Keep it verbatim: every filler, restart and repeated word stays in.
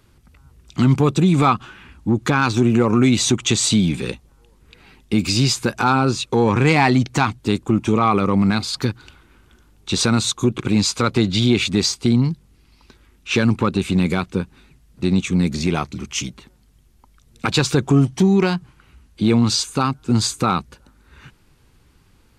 Împotriva ucazurilor lui succesive, există azi o realitate culturală românească ce s-a născut prin strategie și destin și ea nu poate fi negată de niciun exilat lucid. Această cultură e un stat în stat,